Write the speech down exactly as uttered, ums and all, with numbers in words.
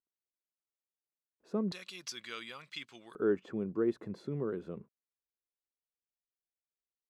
Some decades ago, young people were urged to embrace consumerism.